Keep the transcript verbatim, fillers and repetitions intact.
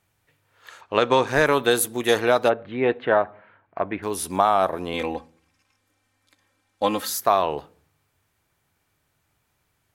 Lebo Herodes bude hľadať dieťa, aby ho zmárnil. On vstal